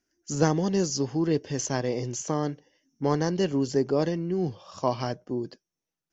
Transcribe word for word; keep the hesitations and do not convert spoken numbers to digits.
زمان ظهور پسر انسان مانند روزگار نوح خواهد بود.